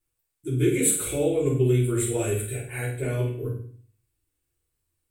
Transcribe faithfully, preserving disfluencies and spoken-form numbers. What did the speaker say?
The biggest call in a believer's life to act out or